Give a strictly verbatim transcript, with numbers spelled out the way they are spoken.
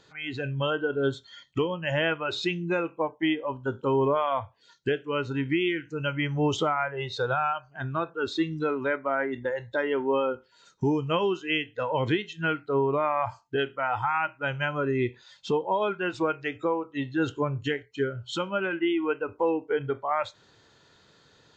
and murderers don't have a single copy of the Torah that was revealed to Nabi Musa alayhi salam, and not a single rabbi in the entire world who knows it, the original Torah, that by heart, by memory. So all this what they quote is just conjecture. Similarly with the Pope in the past,